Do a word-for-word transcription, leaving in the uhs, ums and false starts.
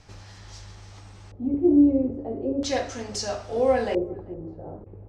You can use an inkjet printer or a laser printer